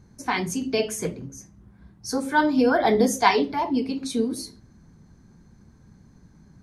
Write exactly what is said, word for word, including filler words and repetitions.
fancy text settings. So from here under Style tab, you can choose